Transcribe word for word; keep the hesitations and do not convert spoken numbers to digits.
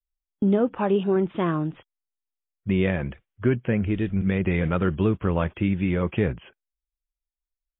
No party horn sounds. The end. Good thing he didn't mayday another blooper like T V O Kids.